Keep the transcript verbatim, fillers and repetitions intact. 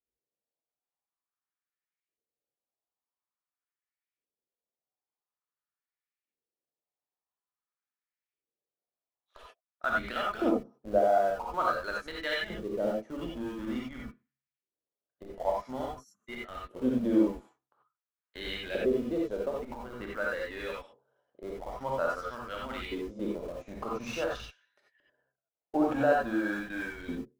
Ah mais grave, la, franchement, la, la semaine dernière, j'étais à un curry de, de légumes. Et franchement, c'était un truc de ouf. Et la vérité, j'adore découvrir des plats d'ailleurs. Et franchement, ça, ça change vraiment les idées. Quand tu, quand tu cherches au-delà de, de,